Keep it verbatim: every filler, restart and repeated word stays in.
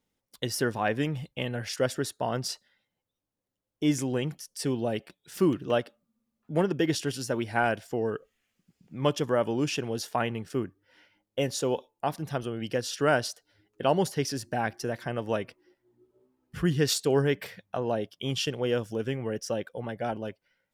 is surviving, and our stress response is linked to like food. Like one of the biggest stresses that we had for much of our evolution was finding food. And so oftentimes when we get stressed, it almost takes us back to that kind of like prehistoric, uh, like ancient way of living where it's like, oh my God, like